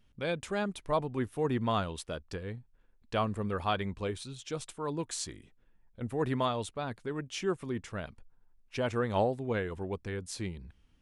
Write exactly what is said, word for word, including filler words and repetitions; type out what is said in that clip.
They had tramped probably forty miles that day, down from their hiding places just for a look-see, and forty miles back they would cheerfully tramp, chattering all the way over what they had seen.